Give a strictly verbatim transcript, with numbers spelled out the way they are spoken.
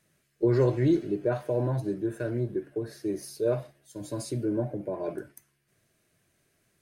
Aujourd'hui, les performances des deux familles de processeurs sont sensiblement comparables.